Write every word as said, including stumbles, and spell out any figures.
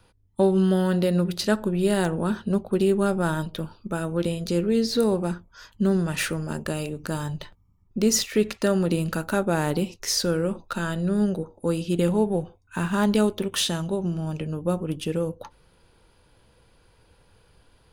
Obumonde nibukira kubyarwa n'okuriibwa abantu ba burengye rw'izooba n'omu mashuuma ga Uganda. Disitulikiti omuri nka Kabale, Kisoro, Kanungu oyihireho bo ahandi aho turikushanga obumonde nibuba burugire okwo.